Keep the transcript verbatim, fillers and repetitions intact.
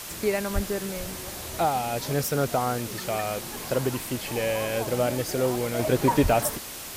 ispirano maggiormente? Ah, ce ne sono tanti, cioè sarebbe difficile trovarne solo uno, oltre tutti i tasti.